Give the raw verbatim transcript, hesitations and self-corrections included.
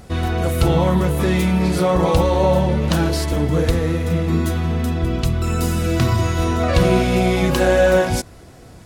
The former things are all passed away. He that